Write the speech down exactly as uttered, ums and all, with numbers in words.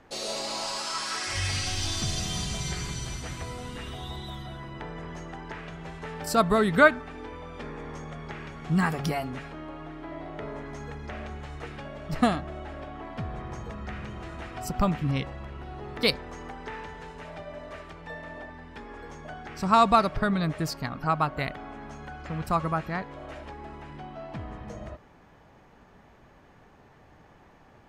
What's up, bro? You good? Not again. It's a pumpkin head. Okay. So how about a permanent discount? How about that? Can we talk about that?